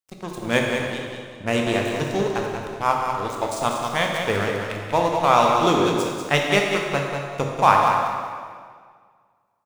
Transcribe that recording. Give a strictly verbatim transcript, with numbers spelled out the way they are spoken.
tickled mercury may be as little as the particles of some transparent and volatile fluids and yet reflect the white.